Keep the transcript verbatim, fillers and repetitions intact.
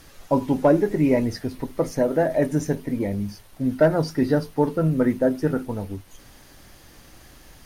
El topall de triennis que es pot percebre és de set triennis, comptant els que ja es porten meritatge reconeguts.